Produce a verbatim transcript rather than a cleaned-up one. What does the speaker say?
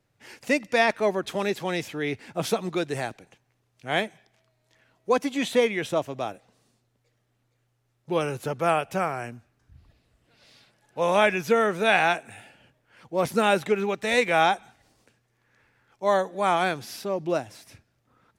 Think back over twenty twenty-three of something good that happened, all right? What did you say to yourself about it? Well, it's about time. Well, I deserve that. Well, it's not as good as what they got. Or, wow, I am so blessed.